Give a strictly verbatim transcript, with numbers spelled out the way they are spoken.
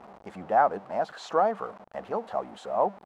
If you doubt it, ask Stryver, and he'll tell you so.